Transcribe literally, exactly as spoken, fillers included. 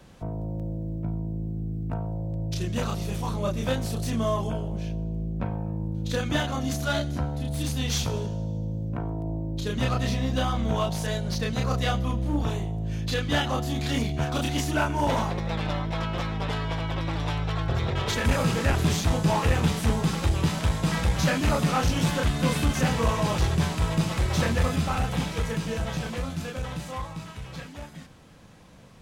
J'aime bien quand il fait froid, qu'on voit tes veines sur tes mains rouges. J'aime bien quand distraite, tu te suces les cheveux. J'aime bien quand t'es gêné d'un mot obscène. J'aime bien quand t'es un peu bourré. J'aime bien quand tu cries, quand tu cries sous l'amour. J'aime bien quand je m'énerve, que je comprends rien du tout. J'aime bien quand tu rajustes ton soutien-gorge. J'aime bien quand tu parles à tout, que t'aimes bien. J'aime bien quand tu t'es belle enfant.